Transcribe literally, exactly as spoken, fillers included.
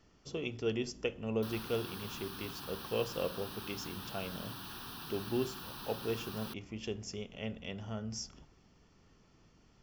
also introduced technological initiatives across our properties in China to boost operational efficiency and enhance